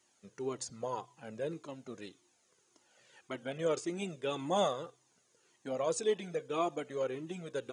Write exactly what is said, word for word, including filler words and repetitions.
towards ma and then come to re. But when you are singing ga ma, you are oscillating the ga, but you are ending with the